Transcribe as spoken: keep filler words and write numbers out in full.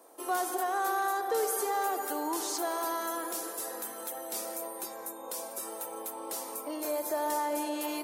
Возрадуйся, душа, лето и